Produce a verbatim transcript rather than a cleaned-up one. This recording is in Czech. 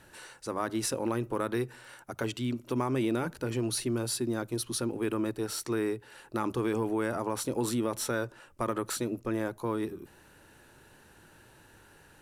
Zavádějí se online porady a každý to máme jinak, takže musíme si nějakým způsobem uvědomit, jestli nám to vyhovuje a vlastně ozývat se paradoxně úplně jako